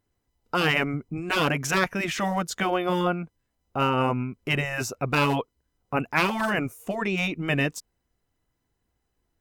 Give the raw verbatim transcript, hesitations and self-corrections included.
I am not exactly sure what's going on. Um, it is about an hour and forty-eight minutes.